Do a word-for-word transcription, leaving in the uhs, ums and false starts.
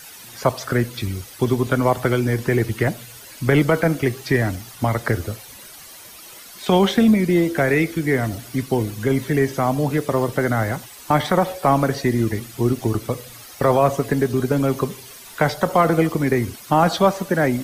Subscribe ചെയ്യൂ. പുതുപുത്തൻ വാർത്തകൾ നേരത്തെ ലഭിക്കാൻ ബെൽ ബട്ടൺ ക്ലിക്ക് ചെയ്യാൻ മറക്കരുത്. സോഷ്യൽ മീഡിയയെ കരയിക്കുകയാണ് ഇപ്പോൾ ഗൾഫിലെ സാമൂഹ്യ പ്രവർത്തകനായ അഷ്റഫ് താമരശ്ശേരിയുടെ ഒരു കുറിപ്പ്. പ്രവാസത്തിന്റെ ദുരിതങ്ങൾക്കും കഷ്ടപ്പാടുകൾക്കുമിടയിൽ ആശ്വാസത്തിനായി